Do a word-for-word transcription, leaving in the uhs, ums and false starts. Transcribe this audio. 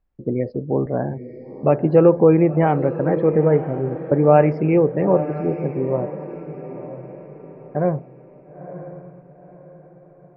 के लिए ऐसे बोल रहा है। बाकी चलो कोई नहीं, ध्यान रखना है छोटे भाई का भी, परिवार इसलिए होते हैं और कुछ नहीं होता परिवार, है ना।